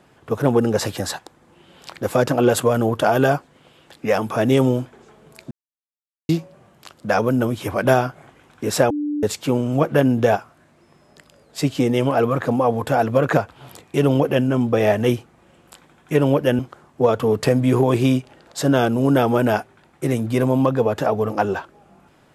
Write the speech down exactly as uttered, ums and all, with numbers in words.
to kana mu dinga sakin sa. Da fatan Allah subhanahu wataala ya amfane mu da abin da muke faɗa, ya sa da cikin waɗanda suke neman albarkar ma'abuta albarka irin waɗannan bayanai, irin waɗannan wato tambihohi suna nuna mana irin girman magabata a gurin Allah.